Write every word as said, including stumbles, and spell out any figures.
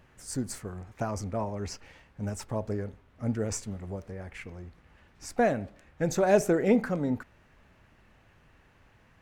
suits for one thousand dollars, and that's probably an underestimate of what they actually spend. And so as their income increases,